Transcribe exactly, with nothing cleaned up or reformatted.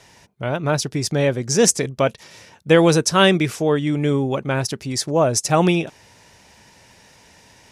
Uh, Masterpiece may have existed, but there was a time before you knew what Masterpiece was. Tell me